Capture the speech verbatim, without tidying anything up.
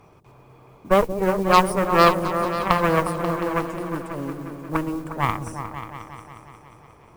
That year, he also drove R L's Formula Junior team, winning twice.